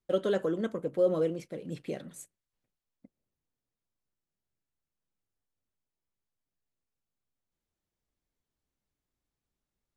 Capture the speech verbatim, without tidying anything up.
roto la columna porque puedo mover mis, mis piernas.